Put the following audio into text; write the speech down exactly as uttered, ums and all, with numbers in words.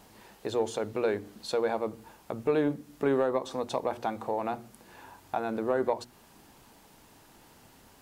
is also blue. So we have a, a blue, blue Robox on the top left-hand corner, and then the Robox